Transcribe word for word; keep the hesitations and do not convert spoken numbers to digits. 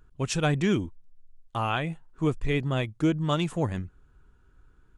What should I do? I, who have paid my good money for him.